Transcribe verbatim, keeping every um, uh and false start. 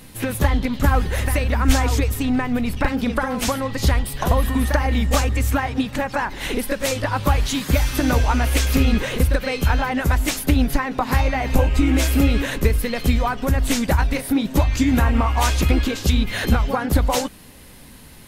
Still standing proud, say that I'm nice, straight scene man when he's banging rounds. Run all the shanks, old school style, why dislike me clever? It's the way that I fight cheap, get to know I'm a sixteen. It's the way I line up my sixteen, time for highlight, hope you miss me. There's still a few odd one or two that I diss me. Fuck you man, my arch you can kiss G, not one to vote.